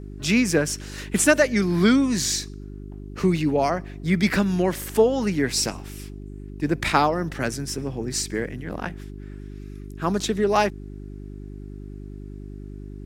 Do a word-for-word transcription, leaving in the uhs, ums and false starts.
Jesus, it's not that you lose who you are, you become more fully yourself through the power and presence of the Holy Spirit in your life. How much of your life